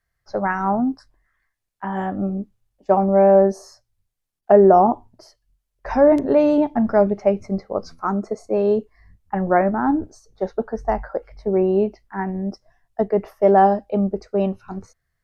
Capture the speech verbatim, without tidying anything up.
around um, genres a lot. Currently, I'm gravitating towards fantasy and romance just because they're quick to read and a good filler in between fantasy